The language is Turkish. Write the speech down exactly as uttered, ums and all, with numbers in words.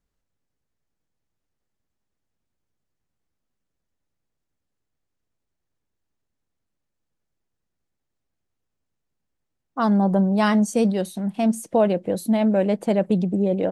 Anladım. Yani şey diyorsun, hem spor yapıyorsun hem böyle terapi gibi geliyor